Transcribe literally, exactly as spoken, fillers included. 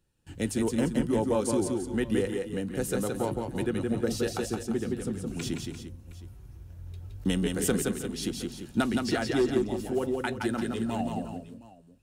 enti no M P oba so me de me pese me ko me de me be hye asset me de me pese me hye me me pese me hye na me hye ade e go for ade na me ma